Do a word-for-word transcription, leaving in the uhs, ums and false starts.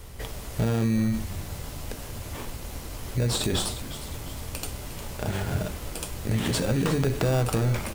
Um, let's just uh, make this a little bit darker.